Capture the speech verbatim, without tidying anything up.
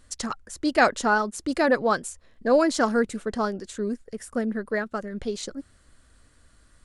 "Speak out, child. Speak out at once. No one shall hurt you for telling the truth," exclaimed her grandfather impatiently.